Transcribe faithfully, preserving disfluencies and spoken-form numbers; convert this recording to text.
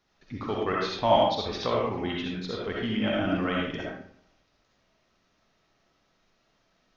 incorporates parts of historical regions of Bohemia and Moravia.